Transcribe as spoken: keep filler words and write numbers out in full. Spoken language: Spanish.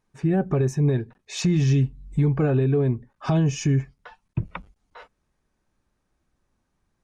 Fie aparece en el Shiji y un paralelo en Hanshu.